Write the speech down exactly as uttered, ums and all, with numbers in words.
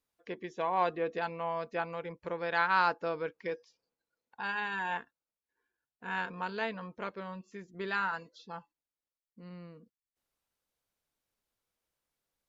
qualche episodio, ti hanno, ti hanno rimproverato perché... Eh, eh, ma lei non proprio non si sbilancia. Mm.